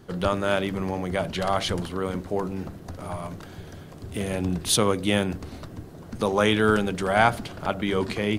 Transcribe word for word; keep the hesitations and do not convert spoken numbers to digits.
I've done that even when we got Josh. It was really important. Um, and so, again, the later in the draft, I'd be okay